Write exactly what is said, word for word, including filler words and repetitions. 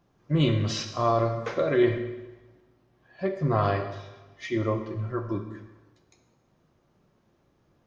Memes are very hackneyed, she wrote in her book.